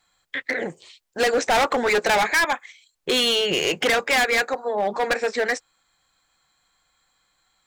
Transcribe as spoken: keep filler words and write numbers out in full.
le gustaba como yo trabajaba y creo que había como conversaciones